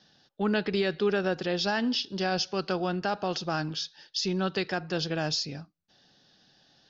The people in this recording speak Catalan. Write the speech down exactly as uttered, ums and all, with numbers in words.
Una criatura de tres anys ja es pot aguantar pels bancs, si no té cap desgràcia.